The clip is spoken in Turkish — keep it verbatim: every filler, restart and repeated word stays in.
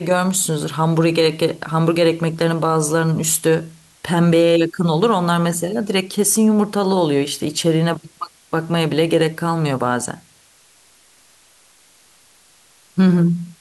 görmüşsünüzdür. Hamburger, hamburger ekmeklerinin bazılarının üstü pembeye yakın olur. Onlar mesela direkt kesin yumurtalı oluyor işte. İçeriğine bak- bakmaya bile gerek kalmıyor bazen. Hı hı.